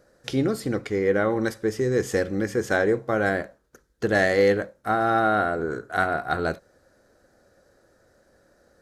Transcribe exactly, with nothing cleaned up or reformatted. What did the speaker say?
Kino, sino que era una especie de ser necesario para traer al- a, a la